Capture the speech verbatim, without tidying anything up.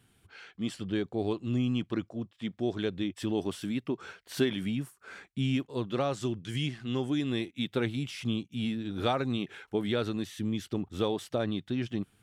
Місто, до якого нині прикуті погляди цілого світу, це Львів. І одразу дві новини, і трагічні, і гарні, пов'язані з цим містом за останній тиждень.